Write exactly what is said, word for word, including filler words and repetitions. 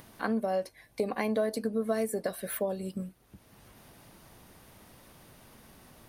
Anwalt, dem eindeutige Beweise dafür vorliegen.